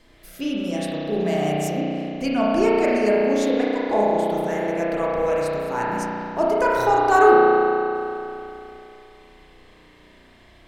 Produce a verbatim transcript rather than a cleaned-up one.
φήμη, ας το πούμε έτσι, την οποία καλλιεργούσε με κακόγουστο, θα έλεγα, τρόπο ο Αριστοφάνης, ότι ήταν χορταρού.